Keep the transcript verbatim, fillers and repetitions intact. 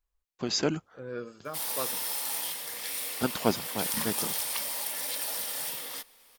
Russell? Euh, vingt-trois ans. vingt-trois ans, ouais, d'accord.